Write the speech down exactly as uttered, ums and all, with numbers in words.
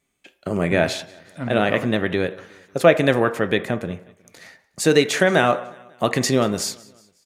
Oh my gosh. I don't know. I can never do it. That's why I can never work for a big company. So they trim out, I'll continue on this